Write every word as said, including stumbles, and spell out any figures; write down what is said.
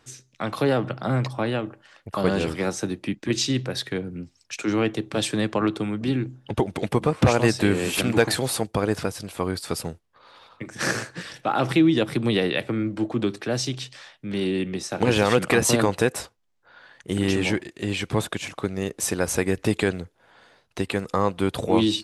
Incroyable, incroyable. Enfin, je Incroyable. regarde ça depuis petit parce que euh, j'ai toujours été passionné par l'automobile. On peut, on peut on peut pas Donc franchement, parler de c'est, j'aime film beaucoup. d'action sans parler de Fast and Furious de toute façon. Bah, après, oui, après, bon, il y, a il y a quand même beaucoup d'autres classiques, mais, mais ça Moi, reste j'ai des un autre films classique en incroyables. tête et je, Dis-moi. et je pense que tu le connais, c'est la saga Taken. Taken un, deux, trois. Oui,